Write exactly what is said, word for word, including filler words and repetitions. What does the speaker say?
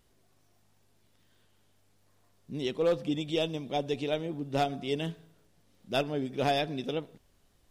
මේ එකොළොස් ගිනි කියන්නේ මොකද්ද කියලා මේ බුද්ධාමයේ තියෙන ධර්ම විග්‍රහයක් නිතර